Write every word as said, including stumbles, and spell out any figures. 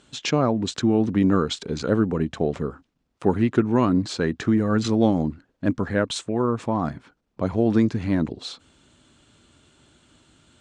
His child was too old to be nursed, as everybody told her, for he could run, say, two yards alone, and perhaps four or five, by holding to handles.